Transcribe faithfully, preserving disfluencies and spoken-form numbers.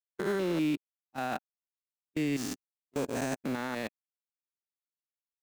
early uh, is that my